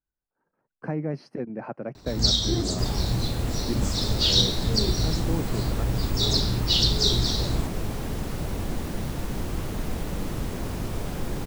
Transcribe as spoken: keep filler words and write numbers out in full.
海外視点で働きたいなっていうのは、自分どうしようかなっていう。